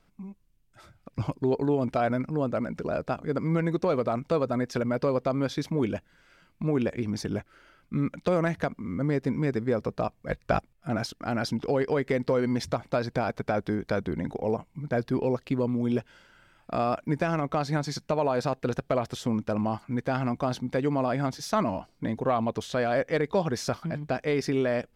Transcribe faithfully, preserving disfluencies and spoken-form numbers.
lu, luontainen, luontainen tila, jota, jota me niin kuin toivotaan, toivotaan itsellemme ja toivotaan myös siis muille, muille ihmisille. Mm, toi on ehkä, mä mietin, mietin vielä, tota, että ns, ns nyt oikein toimimista tai sitä, että täytyy, täytyy, niin kuin olla, täytyy olla kiva muille. Uh, niin tämähän on myös ihan siis tavallaan, jos ajattelee sitä pelastussuunnitelmaa, niin tämähän on myös mitä Jumala ihan siis sanoo niin kuin Raamatussa ja eri kohdissa, mm-hmm. että ei silleen